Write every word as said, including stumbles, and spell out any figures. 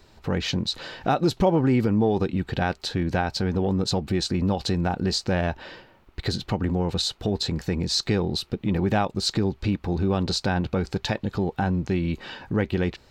operations. Uh, there's probably even more that you could add to that. I mean, the one that's obviously not in that list there, because it's probably more of a supporting thing, is skills. But, you know, without the skilled people who understand both the technical and the regulatory